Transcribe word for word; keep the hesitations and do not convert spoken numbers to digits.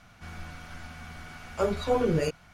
Uncommonly